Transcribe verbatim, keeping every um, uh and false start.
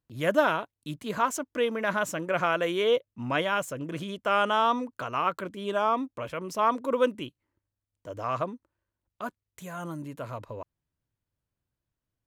यदा इतिहासप्रेमिणः सङ्ग्रहालये मया सङ्गृहीतानां कलाकृतीनां प्रशंसां कुर्वन्ति तदाहम् अत्यानन्दितः भवामि।